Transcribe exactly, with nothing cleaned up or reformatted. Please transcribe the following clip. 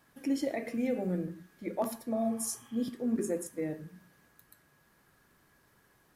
Schriftliche Erklärungen, die oftmals nicht umgesetzt werden.